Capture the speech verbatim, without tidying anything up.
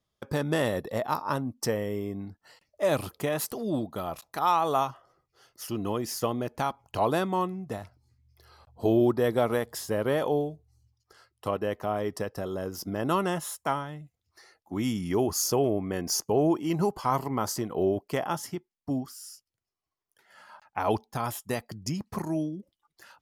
pe med e a antein, erkest ugar kala, su noi sometap tolemonde, hodega rexereo, todecae teteles menonestai, qui o so menspo in hup harmas in oce as hippus. Autas dec dipru,